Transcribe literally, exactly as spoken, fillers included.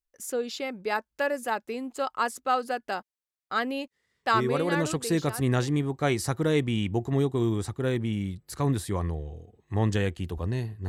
सशें ब्यात्तर जातींचो आस्पाव जाता आणिえー我々の食生活に馴染み深い桜エビ、僕もよく桜エビ使うんですよ。あのもんじゃ焼きとかね。